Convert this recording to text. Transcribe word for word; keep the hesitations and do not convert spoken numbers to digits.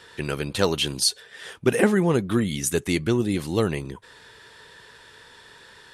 of intelligence, but everyone agrees that the ability of learning